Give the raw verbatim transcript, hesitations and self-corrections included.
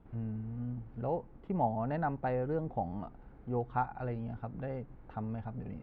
อืมแล้วที่หมอแนะนำไปเรื่องของโยคะอะไรเงี้ยครับได้ทำไหมครับเดี๋ยวนี้